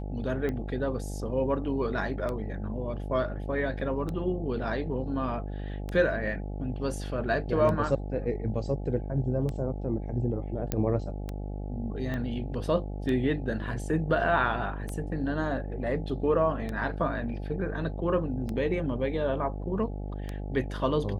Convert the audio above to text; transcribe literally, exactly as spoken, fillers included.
مدرب وكده، بس هو برضو لعيب قوي يعني، هو رفيع رفيع كده برضو ولعيب، وهم فرقة يعني. كنت بس فلعبت يعني بقى مع، اتبسطت اتبسطت بالحجز ده مثلا اكتر من الحجز اللي رحناه اخر مره سوا؟ يعني اتبسطت جدا. حسيت بقى، حسيت ان انا لعبت كورة يعني. عارفة يعني الفكرة، انا الكورة بالنسبة لي لما باجي العب كورة بت خلاص اه